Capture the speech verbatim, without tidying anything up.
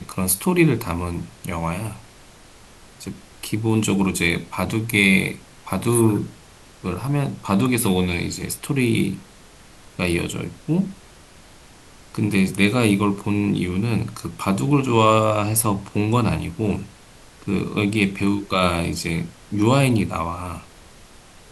그런 스토리를 담은 영화야. 이제 기본적으로 이제 바둑에 바둑을 하면 바둑에서 오는 이제 스토리가 이어져 있고, 근데 내가 이걸 본 이유는 그 바둑을 좋아해서 본 건 아니고, 그 여기에 배우가 이제 유아인이 나와.